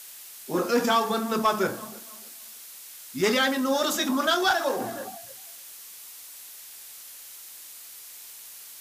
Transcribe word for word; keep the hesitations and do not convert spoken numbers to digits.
और अथ आव वन पत ये आम नूर सत मुनव्वर गो